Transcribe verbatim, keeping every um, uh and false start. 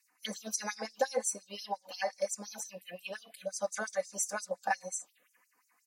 El funcionamiento del silbido vocal es menos entendido que los otros registros vocales.